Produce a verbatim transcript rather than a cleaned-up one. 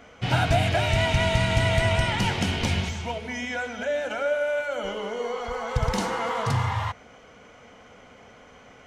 My baby wrote me a letter.